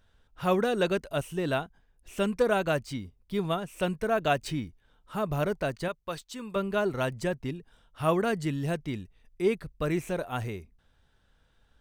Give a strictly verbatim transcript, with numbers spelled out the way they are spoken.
हावडा लगत असलेला संतरागाची किंवा संतरागाछी हा भारताच्या पश्चिम बंगाल राज्यातील हावडा जिल्ह्यातील एक परिसर आहे.